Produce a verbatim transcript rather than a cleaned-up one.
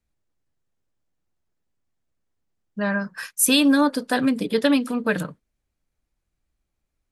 Claro. Sí, no, totalmente. Yo también concuerdo.